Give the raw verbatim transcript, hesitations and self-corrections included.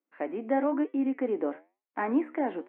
ходить дорога или коридор. Они скажут,